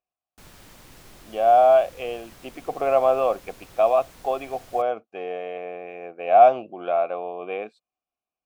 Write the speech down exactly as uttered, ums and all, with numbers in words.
Ya el típico programador que picaba código fuerte de Angular o de eso,